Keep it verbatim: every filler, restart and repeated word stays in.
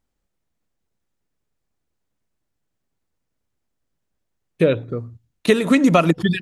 Certo. Che le- quindi parli più, de-